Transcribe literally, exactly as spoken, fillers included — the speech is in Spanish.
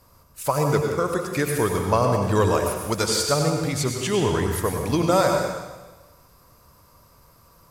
Find the perfect gift for the mom in your life with a stunning piece of jewelry from Blue Nile.